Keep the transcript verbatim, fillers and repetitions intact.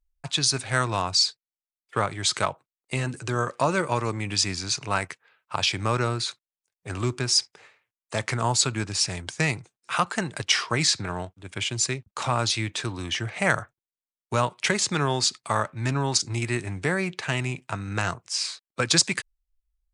patches of hair loss throughout your scalp. And there are other autoimmune diseases like Hashimoto's and lupus that can also do the same thing. How can a trace mineral deficiency cause you to lose your hair? Well, trace minerals are minerals needed in very tiny amounts. But just because